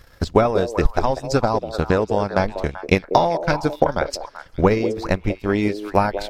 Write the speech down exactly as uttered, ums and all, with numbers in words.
as well as the thousands of albums available on Magnatune in all kinds of formats: waves, M P threes, FLACs,